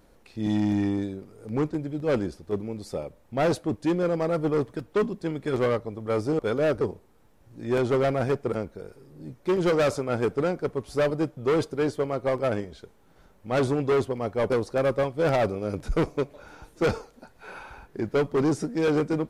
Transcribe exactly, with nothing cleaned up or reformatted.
que é muito individualista, todo mundo sabe. Mas para o time era maravilhoso, porque todo time que ia jogar contra o Brasil, Pelé, ia jogar na retranca. E quem jogasse na retranca precisava de dois, três para marcar o Garrincha. Mais um, dois para marcar o Pelé. Os caras estavam ferrados, né? Então, então, por isso que a gente não